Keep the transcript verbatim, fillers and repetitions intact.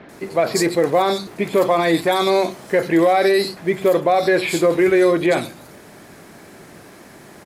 Vasile Pârvan, Victor Panaiteanu, Căprioarei, Victor Babeș și Dobrilă Eugen.